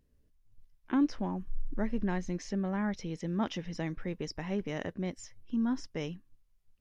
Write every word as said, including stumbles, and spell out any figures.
Antoine, recognizing similarities in much of his own previous behavior, admits he must be.